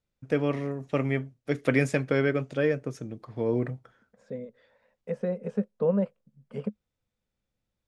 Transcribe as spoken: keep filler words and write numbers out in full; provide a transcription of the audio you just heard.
por, por mi experiencia en PvP contra ella, entonces nunca juego duro. Sí. Ese, ese stun es, es